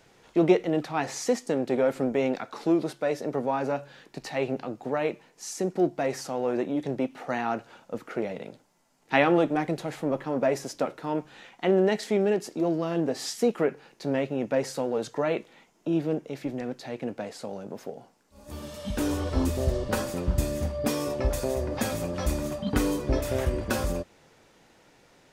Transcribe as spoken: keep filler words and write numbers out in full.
You'll get an entire system to go from being a clueless bass improviser to taking a great, simple bass solo that you can be proud of creating. Hey, I'm Luke McIntosh from Become A Bassist dot com, and in the next few minutes you'll learn the secret to making your bass solos great, even if you've never taken a bass solo before.